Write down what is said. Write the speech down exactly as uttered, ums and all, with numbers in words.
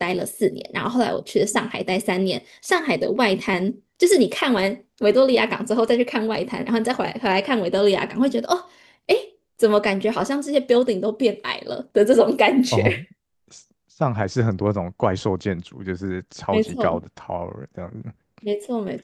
待了四年，然后后来我去了上海待三年。上海的外滩就是你看完维多利亚港之后再去看外滩，然后你再回来回来看维多利亚港，会觉得哦，哎，怎么感觉好像这些 building 都变矮了的这种感觉。哦，上海是很多这种怪兽建筑，就是超级高的 tower 这样子。没错没